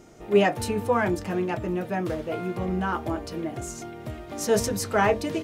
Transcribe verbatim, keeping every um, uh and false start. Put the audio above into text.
We have two forums coming up in November that you will not want to miss. So subscribe to the